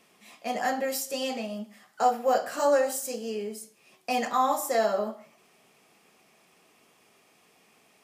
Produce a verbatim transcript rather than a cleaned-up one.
and understanding of what colors to use, and also